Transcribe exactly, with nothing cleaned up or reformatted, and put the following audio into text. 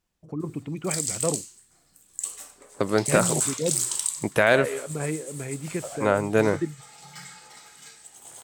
كلهم تلتمية واحد بيحضروا. طب انت كان بجد انت عارف ما هي ما هي دي كانت احنا عندنا